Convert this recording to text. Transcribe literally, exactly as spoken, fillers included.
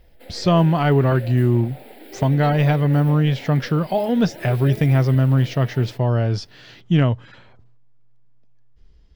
some, I would argue, fungi have a memory structure. Almost everything has a memory structure as far as, you know,